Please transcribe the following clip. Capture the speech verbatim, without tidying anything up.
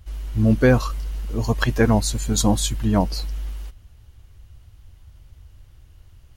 Mon père, reprit-elle en se faisant suppliante.